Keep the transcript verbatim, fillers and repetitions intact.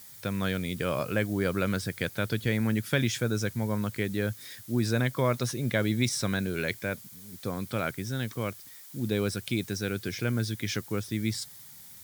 nagyon így a legújabb lemezeket. Tehát, hogyha én mondjuk fel is fedezek magamnak egy új zenekart, az inkább így visszamenőleg. Tehát talán találok egy zenekart, ú, de jó, ez a kétezer-ötös lemezük, és akkor azt így vissza